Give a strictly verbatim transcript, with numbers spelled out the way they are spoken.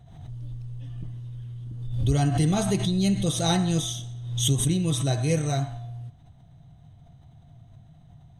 Durante más de quinientos años sufrimos la guerra